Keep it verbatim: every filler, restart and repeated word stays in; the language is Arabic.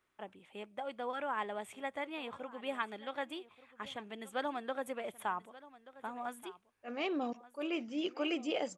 عربي، فيبدأوا يدوروا على وسيلة تانية يخرجوا بيها عن اللغة دي، عشان بالنسبة لهم اللغة دي بقت صعبة. فاهمة قصدي؟ تمام، ما هو كل دي كل دي